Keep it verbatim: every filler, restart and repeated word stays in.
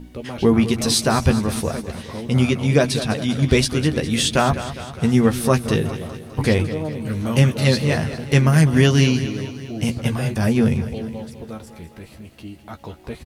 where we get to stop and reflect. And you get you got to you, you basically did that. You stopped and you reflected. Okay, am, am, yeah, am I really am, am I valuing